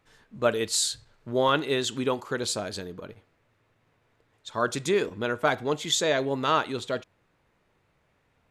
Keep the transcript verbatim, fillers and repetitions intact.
But it's, one is we don't criticize anybody. It's hard to do. Matter of fact, once you say I will not, you'll start